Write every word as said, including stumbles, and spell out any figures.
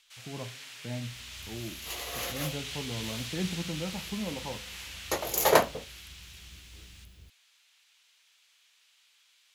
صورة تاني. اوه ايام زي الفل والله. انت انت كنت مدرسة حكومي ولا خاص؟